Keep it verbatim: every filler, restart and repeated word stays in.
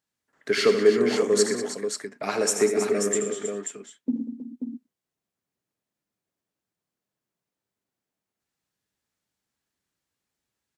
تشرب منه وخلاص كده خلاص كده احلى ستيك براون صوص.